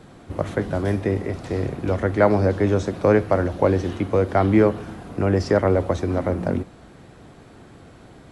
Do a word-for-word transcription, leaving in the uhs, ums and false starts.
Perfectamente este, los reclamos de aquellos sectores para los cuales el tipo de cambio no le cierra la ecuación de rentabilidad.